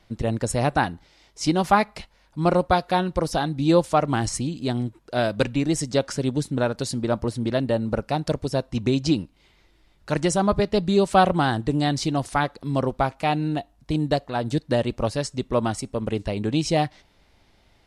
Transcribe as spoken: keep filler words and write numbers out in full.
Kementerian Kesehatan. Sinovac merupakan perusahaan biofarmasi yang uh, berdiri sejak seribu sembilan ratus sembilan puluh sembilan dan berkantor pusat di Beijing. Kerjasama P T Bio Farma dengan Sinovac merupakan tindak lanjut dari proses diplomasi pemerintah Indonesia